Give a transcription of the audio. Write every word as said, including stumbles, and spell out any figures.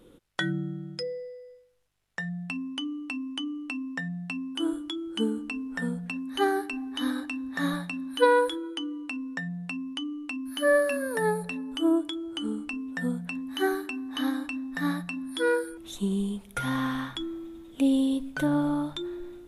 光と